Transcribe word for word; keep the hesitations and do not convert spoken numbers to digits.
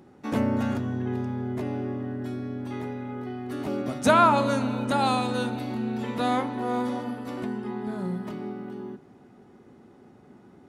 My darling, darling, darling.